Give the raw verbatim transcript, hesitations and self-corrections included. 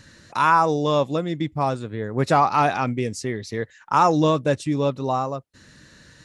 I love, let me be positive here, which I, I I'm being serious here. I love that you love Delilah.